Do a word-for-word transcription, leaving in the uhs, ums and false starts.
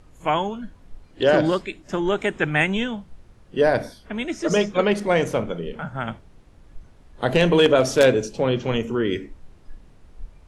phone yes. to look at, to look at the menu? Yes. I mean, it's just... Let me, let me explain something to you. Uh-huh. I can't believe I've said it's twenty twenty-three.